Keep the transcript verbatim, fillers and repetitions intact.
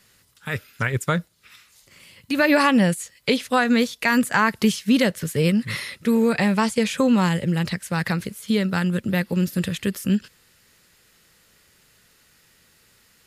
Hi, na ihr zwei? Lieber Johannes, ich freue mich ganz arg, dich wiederzusehen. Du äh, warst ja schon mal im Landtagswahlkampf jetzt hier in Baden-Württemberg, um uns zu unterstützen.